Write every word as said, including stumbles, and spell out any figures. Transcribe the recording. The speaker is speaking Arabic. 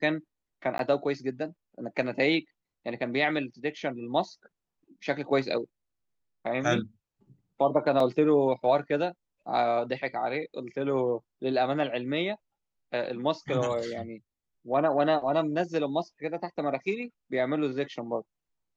كان كان اداؤه كويس جدا، كان نتائج يعني كان بيعمل ديتكشن للماسك بشكل كويس قوي، فاهمني؟ حلو. برضك انا قلت له حوار كده، آه، ضحك عليه، قلت له للامانه العلميه آه، الماسك لو يعني وانا وانا وانا منزل الماسك كده تحت مناخيري بيعمل له ديتكشن برضه.